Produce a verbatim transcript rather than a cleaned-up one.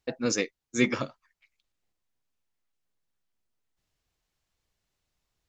No sé, sí, como-